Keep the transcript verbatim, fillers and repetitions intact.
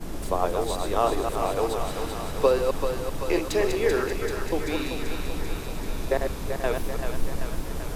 files, the audio files, but in ten years, it'll be